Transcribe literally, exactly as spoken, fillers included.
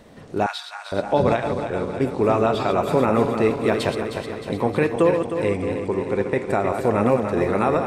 las eh, obras eh, vinculadas a la zona norte y a Chaspes. En concreto, en, por lo que respecta a la zona norte de Granada,